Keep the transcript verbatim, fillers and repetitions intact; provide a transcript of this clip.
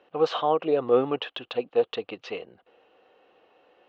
There was hardly a moment to take their tickets in.